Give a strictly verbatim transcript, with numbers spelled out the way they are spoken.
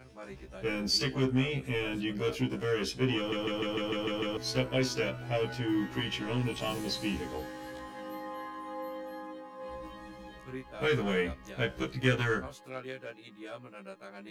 And stick with me, and you go through the various videos, step by step, how to create your own autonomous vehicle. By the way, I put together